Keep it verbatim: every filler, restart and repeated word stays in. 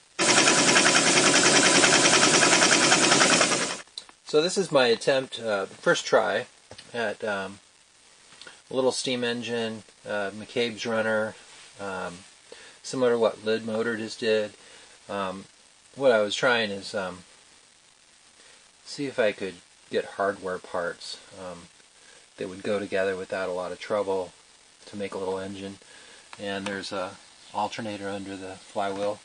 So this is my attempt, uh, first try, at um, a little steam engine, uh, McCabe's runner, um, similar to what Lid Motor just did. Um, what I was trying is um, see if I could get hardware parts um, that would go together without a lot of trouble to make a little engine. And there's a alternator under the flywheel.